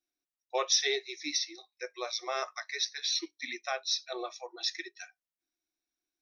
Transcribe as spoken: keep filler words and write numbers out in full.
Pot ser difícil de plasmar aquestes subtilitats en la forma escrita.